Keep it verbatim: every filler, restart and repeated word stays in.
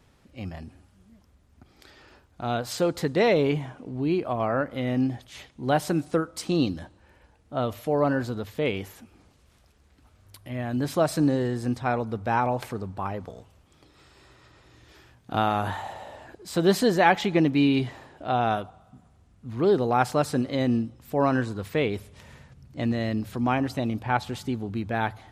Amen. Uh, so today we are in lesson thirteen of Forerunners of the Faith. And this lesson is entitled The Battle for the Bible. Uh, so this is actually going to be uh, really the last lesson in Forerunners of the Faith. And then, from my understanding, Pastor Steve will be back